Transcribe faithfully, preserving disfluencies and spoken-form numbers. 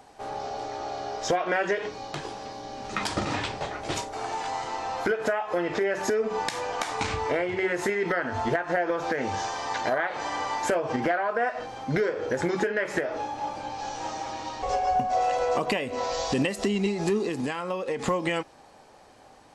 Swap magic. Flip top on your P S two. And you need a C D burner. You have to have those things. Alright? So, you got all that? Good. Let's move to the next step. Okay, the next thing you need to do is download a program